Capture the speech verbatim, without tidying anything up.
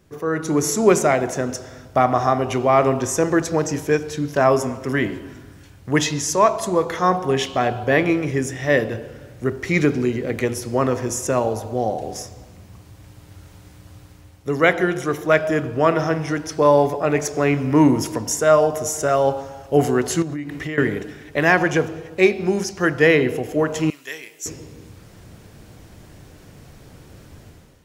referred to a suicide attempt by Muhammad Jawad on December twenty-fifth, two thousand three, which he sought to accomplish by banging his head repeatedly against one of his cell's walls. The records reflected one hundred twelve unexplained moves from cell to cell over a two-week period, an average of eight moves per day for fourteen days.